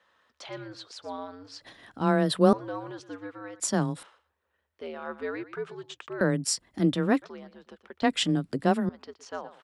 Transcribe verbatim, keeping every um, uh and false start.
Thames swans are as well known as the river itself. They are very privileged birds and directly under the protection of the government itself.